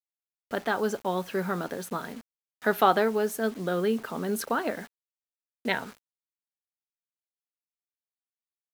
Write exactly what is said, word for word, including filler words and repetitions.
But that was all through her mother's line. Her father was a lowly common squire. Now,